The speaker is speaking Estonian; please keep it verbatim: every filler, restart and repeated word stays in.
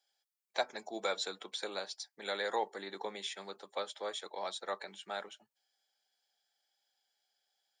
Täpne kuupäev sõltub sellest, millal Euroopa Liidu komisjon võtab vastu asjakohase rakendusmääruse.